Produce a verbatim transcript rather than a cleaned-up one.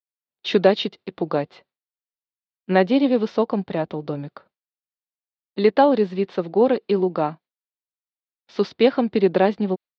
чудачить и пугать. На дереве высоком прятал домик. Летал резвиться в горы и луга. С успехом передразнивал